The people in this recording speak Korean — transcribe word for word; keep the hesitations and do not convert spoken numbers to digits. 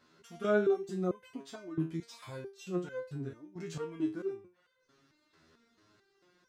두 달 남짓 남은 평창 올림픽 잘 치러져야 할 텐데요. 우리 젊은이들은